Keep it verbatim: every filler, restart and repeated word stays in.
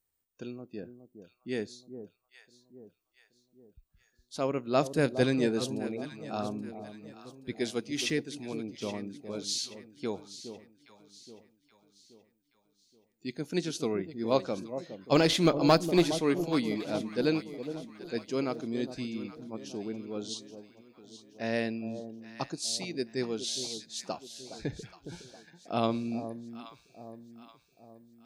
Dylan not here. Yes. Yes. So I would have loved to have Dylan here this morning, um, because what you shared this morning, John, was yours. You can finish your story. You're welcome. I mean, actually, I might finish the story for you. Um, Dylan, they joined our community, I'm not sure when it was, and I could see that there was stuff. um,